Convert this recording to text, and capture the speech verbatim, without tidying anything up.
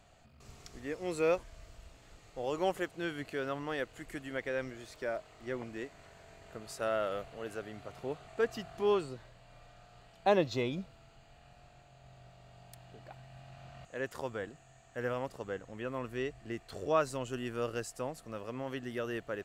Il est onze heures. On regonfle les pneus vu que normalement il n'y a plus que du macadam jusqu'à Yaoundé. Comme ça euh, on les abîme pas trop. Petite pause Anna Jay. Elle est trop belle. Elle est vraiment trop belle. On vient d'enlever les trois enjoliveurs restants parce qu'on a vraiment envie de les garder et pas les